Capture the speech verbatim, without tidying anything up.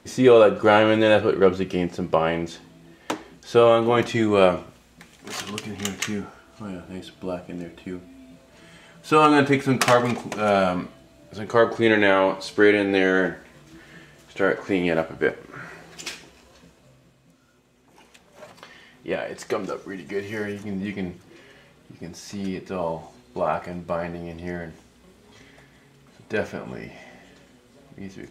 You see all that grime in there? That's what rubs against and binds. So I'm going to, uh, let's look in here too. Oh yeah, nice black in there too. So I'm going to take some carbon, um, some carb cleaner now, spray it in there, and start cleaning it up a bit. Yeah, it's gummed up really good here. You can, you can, you can see it's all black and binding in here, and definitely needs to be